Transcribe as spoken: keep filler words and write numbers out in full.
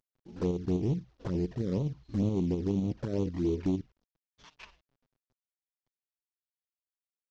Obedo pa lutino ma olubo matal dyegi.